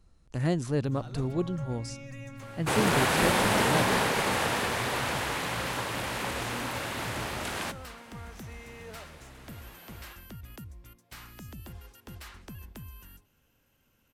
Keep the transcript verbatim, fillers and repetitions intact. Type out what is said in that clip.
The hens led him up to a wooden horse and seemed to expect him to run.